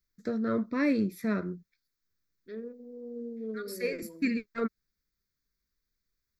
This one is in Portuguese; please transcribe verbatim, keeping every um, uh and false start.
se tornar um país, sabe? Não sei se Hum, ele